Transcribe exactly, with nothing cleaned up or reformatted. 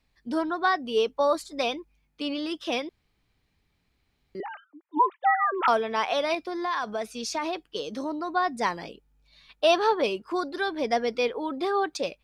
ধন্যবাদ দিয়ে পোস্ট দেন। তিনি লিখেন, মাওলানা এনায়েতুল্লাহ আব্বাসী সাহেবকে ধন্যবাদ জানাই। এভাবেই ক্ষুদ্র ভেদাভেদের ঊর্ধ্বে ওঠে